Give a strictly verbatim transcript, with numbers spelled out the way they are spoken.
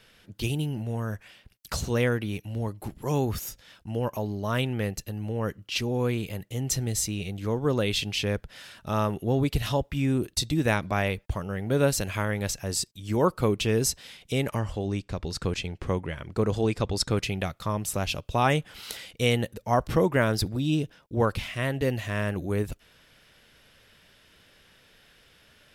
gaining more clarity, more growth, more alignment, and more joy and intimacy in your relationship, um, well, we can help you to do that by partnering with us and hiring us as your coaches in our Holy Couples Coaching program. Go to holy couples coaching dot com slash apply. In our programs, we work hand in hand with